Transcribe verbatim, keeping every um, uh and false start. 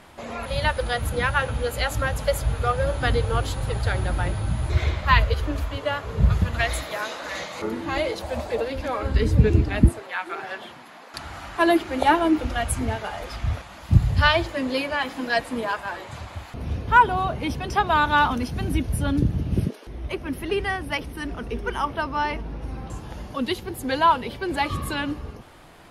Lela bin dreizehn Jahre alt und bin das erste Mal als Festivalbloggerin bei den Nordischen Filmtagen dabei. Hi, ich bin Frieda und bin dreizehn Jahre alt. Hi, ich bin Friederike und ich bin dreizehn Jahre alt. Hallo, ich bin Jara und bin dreizehn Jahre alt. Hi, ich bin Lena, ich bin dreizehn Jahre alt. Hallo, ich bin Tamara und ich bin siebzehn. Ich bin Feline, sechzehn und ich bin auch dabei. Und ich bin Smilla und ich bin sechzehn.